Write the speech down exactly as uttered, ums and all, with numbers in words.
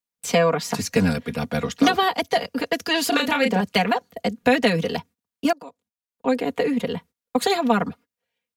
seurassa. Siis kenelle pitää perustella? No vaan, että, että jos sä menet ravintolaan terve, että pöytä yhdelle. Joko oikein, että yhdelle. Onko se ihan varma?